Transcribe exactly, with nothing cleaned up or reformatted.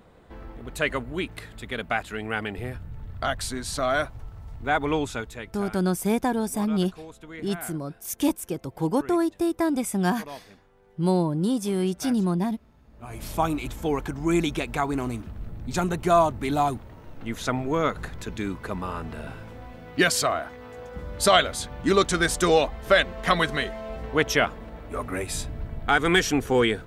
It would take a week to get a battering ram in here. Axes, sire. That will also take time. 弟の清太郎さんにいつもつけつけと小言を言っていたんですが、もうにじゅういちにもなる。I fainted for I could really get going on him. He's under guard below. You've some work to do, Commander. Yes, sire. Silas, you look to this door. Fen, come with me. Witcher, Your Grace. I've a mission for you.